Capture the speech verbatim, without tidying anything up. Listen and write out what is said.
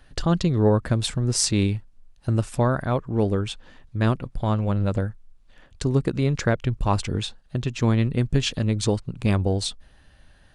taunting roar comes from the sea, and the far-out rollers mount upon one another, to look at the entrapped impostors, and to join in impish and exultant gambols.